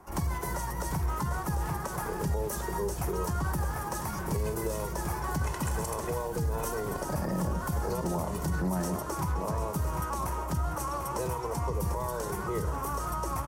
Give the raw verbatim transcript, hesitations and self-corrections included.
the bolts to go through. And uh, uh, welding on the uh, one. Uh, then I'm going to put a bar in here.